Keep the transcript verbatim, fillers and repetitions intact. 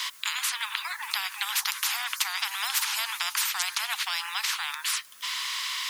It is an important diagnostic character in most handbooks for identifying mushrooms.